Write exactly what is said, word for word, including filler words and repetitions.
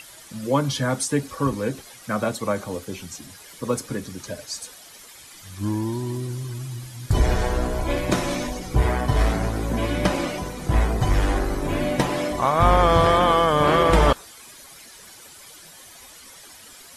One chapstick per lip. Now that's what I call efficiency. But let's put it to the test. Ah.